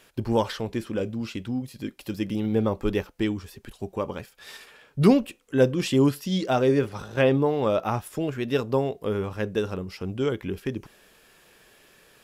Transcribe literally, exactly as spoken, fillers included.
de pouvoir chanter sous la douche et tout, qui te, qui te faisait gagner même un peu d'R P ou je sais plus trop quoi, bref. Donc, la douche est aussi arrivée vraiment euh, à fond, je vais dire, dans euh, Red Dead Redemption deux, avec le fait de...